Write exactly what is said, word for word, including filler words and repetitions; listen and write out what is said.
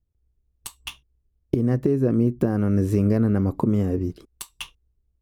Ina tezamu itaano nizingana na makumi abiri.